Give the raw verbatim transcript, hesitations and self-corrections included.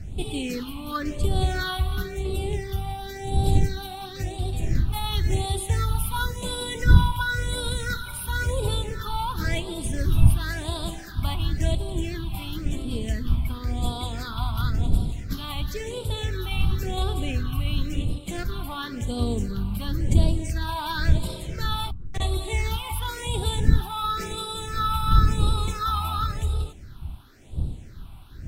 một trời để về sau phong tư nô măng sáng lên khó hành rực rỡ bay đất nghiêm tinh thiền tòa ngài chứng thêm mình nữa bình minh khắp hoàn cầu mừng đấng tranh xa bao thành thế giới hơn